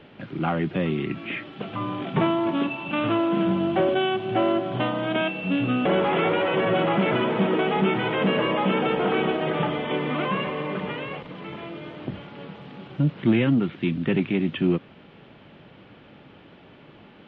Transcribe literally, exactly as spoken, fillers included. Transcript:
Larry Page. That's Leander's theme, dedicated to